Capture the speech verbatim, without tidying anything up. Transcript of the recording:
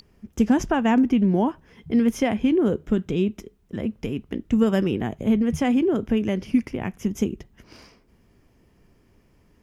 Det kan også bare være med din mor. Invitere hende ud på date. Eller ikke date, men du ved, hvad jeg mener. Invitere hende ud på en eller anden hyggelig aktivitet.